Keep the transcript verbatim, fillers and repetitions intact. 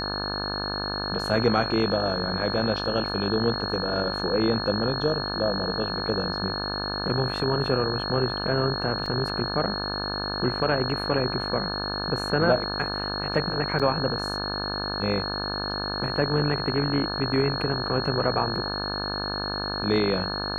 بس هاجي معاك ايه بقى؟ يعني هاجي انا اشتغل في الهدوم وانت تبقى فوقيا انت المانجر؟ لا ما رضاش بكده يا زميلي. يبقى مفيش مانجر ولا مش مانجر، انا وانت يا باشا هنمسك الفرع، والفرع يجيب فرع يجيب فرع. بس انا لا. مح- محتاج منك حاجه واحده بس. ايه؟ محتاج منك تجيب لي فيديوهين كده من قناه المراقبه عندكم. ليه يعني؟